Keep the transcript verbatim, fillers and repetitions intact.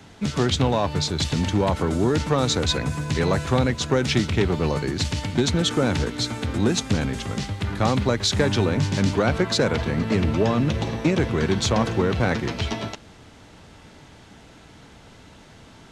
Personal office system to offer word processing, electronic spreadsheet capabilities, business graphics, list management, complex scheduling, and graphics editing in one integrated software package.